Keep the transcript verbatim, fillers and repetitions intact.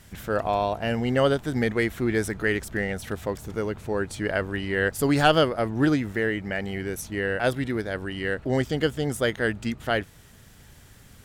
for all, and we know that the Midway food is a great experience for folks that they look forward to every year. So we have a, a really varied menu this year, as we do with every year. When we think of things like our deep fried